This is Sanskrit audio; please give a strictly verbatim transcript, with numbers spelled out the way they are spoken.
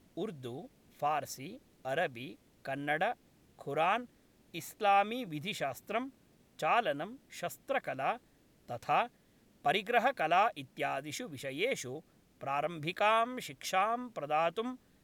उर्दू, फार्सी, अरबी, कन्नड, खुरान्, इस्लामीविधिशास्त्रं, चालनं, शस्त्रकला, तथा परिग्रहकला इत्यादिषु विषयेषु प्रारम्भिकां शिक्षां प्रदातुं